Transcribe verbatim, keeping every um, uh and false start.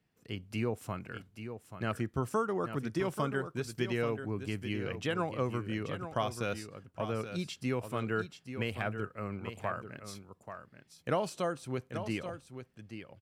A deal funder. A deal funder. Now, if you prefer to work now, with a deal funder, this video funder, will this give you a general overview of the process, of the process although each deal although funder each deal may, funder have their own may have their own requirements. It all starts with the it deal. All starts with the deal.